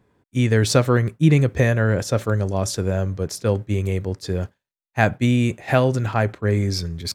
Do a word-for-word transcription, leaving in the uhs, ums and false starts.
either suffering, eating a pin or suffering a loss to them, but still being able to have be held in high praise and just